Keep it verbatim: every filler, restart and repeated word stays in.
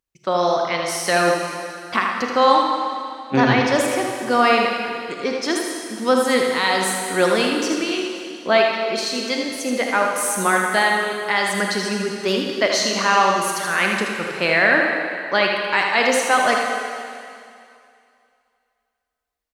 full and so tactical that I Mhm. just kept going it just wasn't as thrilling to me. Like, she didn't seem to outsmart them as much as you would think that she'd had all this time to prepare. Like, I I just felt like